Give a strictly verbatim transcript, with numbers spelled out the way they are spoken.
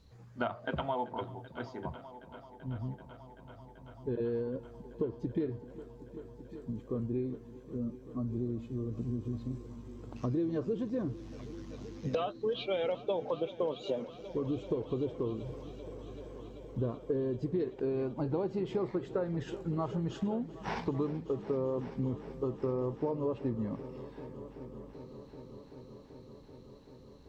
Да, это мой вопрос был. Спасибо. Угу. Э, так, теперь Андрей, Андрей, Андрей, меня слышите? Да, слышу. Ростов, Ходыштов всем. Ходыштов, Ходыштов. Да, э, теперь э, давайте еще раз прочитаем миш, нашу мишну, чтобы это, мы это, плавно вошли в нее.